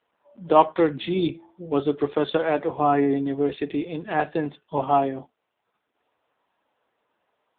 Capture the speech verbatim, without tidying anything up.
Doctor G was a professor at Ohio University in Athens, Ohio.